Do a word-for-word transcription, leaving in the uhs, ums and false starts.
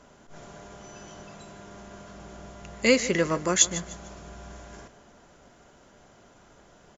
эйфелева башня